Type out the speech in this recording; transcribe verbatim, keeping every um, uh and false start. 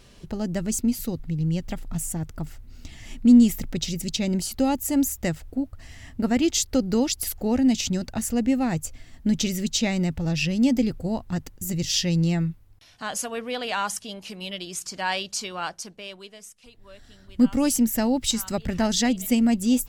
вполне до восьмисот миллиметров осадков. Министр по чрезвычайным ситуациям Стеф Кук говорит, что дождь скоро начнет ослабевать, но чрезвычайное положение далеко от завершения. Мы просим сообщество продолжать взаимодействовать